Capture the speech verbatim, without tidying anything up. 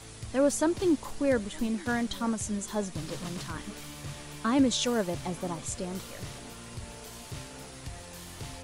There was something queer between her and Thomason's husband at one time. I am as sure of it as that I stand here.